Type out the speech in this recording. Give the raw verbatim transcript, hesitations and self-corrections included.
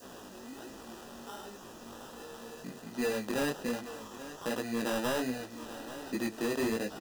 География формирования территории России.